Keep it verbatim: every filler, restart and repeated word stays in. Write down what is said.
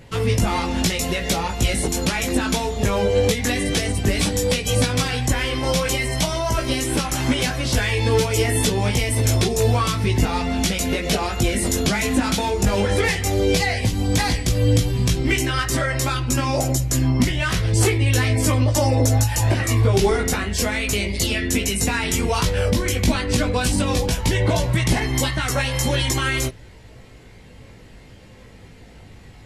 Make them talk, yes, right about now. Be blessed, blessed, blessed. Ladies are my time, oh yes, oh yes. So me have to shine, oh yes, oh yes. Who want to talk? Make them talk, yes, right about now. Hey, hey, me not turn back now. Me a see the light somehow. Cause if you work and try, then aim for the sky, you are reap what you go sow. Me go protect what I rightfully mine.